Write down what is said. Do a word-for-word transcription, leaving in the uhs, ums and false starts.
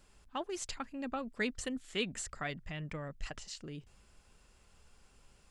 "Always talking about grapes and figs," cried Pandora pettishly.